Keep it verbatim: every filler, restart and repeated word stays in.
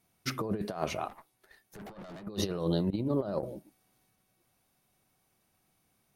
korytarza, wykładanego zielonym linoleum.